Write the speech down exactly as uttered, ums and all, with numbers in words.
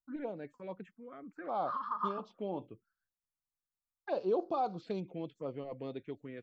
grana, aí coloca tipo, ah, sei lá, quinhentos conto. É, eu pago cem conto pra ver uma banda que eu conheço